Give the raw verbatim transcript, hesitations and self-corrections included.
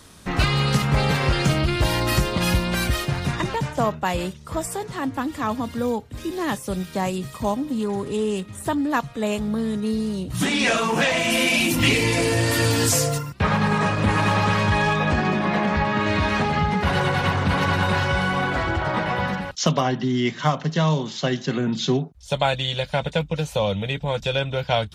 อันดับต่อไปขอเชิญทานฟังข่าวรอบโลกที่น่าสนใจของ วี โอ เอ สำหรับแรงมือนี้ วี โอ เอ Newsสบายดีข้าพเจ้าไสเจริญสุขสบายดีและข้าพเจ้าพุทธสอนมื้อนี้พอจะเริ่มด้วยข่าว